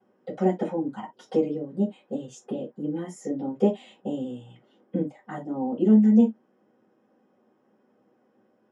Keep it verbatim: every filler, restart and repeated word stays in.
プラットフォームから聞けるように、えー、していますので、えーうん、あのいろんなね